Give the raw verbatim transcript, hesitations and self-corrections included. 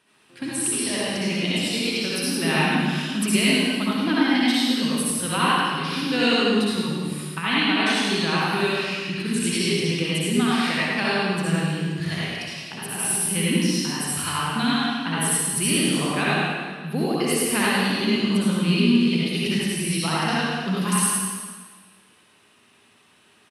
Künstliche Intelligenz stetig dazulernen und sie gelten von immer mehr Menschen genutzt, privat, in der Schule und Beruf. Ein Beispiel dafür, wie künstliche Intelligenz immer stärker unser Leben prägt. Als Assistent, als Partner, als Seelsorger. Wo ist K I in unserem Leben? Wie entwickelt sie sich weiter? Und was